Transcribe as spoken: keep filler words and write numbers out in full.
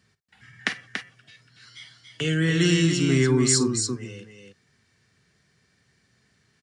He released me also.